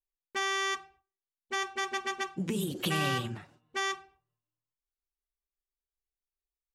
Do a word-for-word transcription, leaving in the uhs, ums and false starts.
Beat Game.